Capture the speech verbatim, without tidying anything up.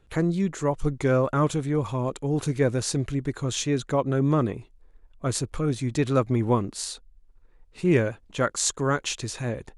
Can you drop a girl out of your heart altogether simply because she has got no money? I suppose you did love me once." Here Jack scratched his head.